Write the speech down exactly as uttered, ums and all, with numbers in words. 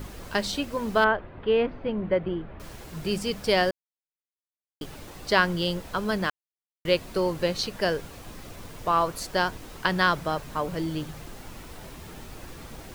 ꯑꯁꯤꯒꯨꯝꯕ ꯀꯦꯁꯁꯤꯡꯗꯗꯤ ꯗꯤꯖꯤꯇꯦꯜ ꯆꯥꯡꯌꯦꯡ ꯑꯃꯅ ꯔꯦꯛꯇꯣꯚꯦꯁꯤꯀꯜ ꯄꯥꯎꯆꯇ ꯑꯅꯥꯕ ꯐꯥꯎꯍꯜꯂꯤ꯫